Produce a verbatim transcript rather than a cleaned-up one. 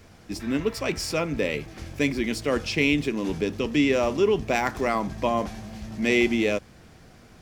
And it looks like Sunday things are going to start changing a little bit. There'll be a little background bump, maybe a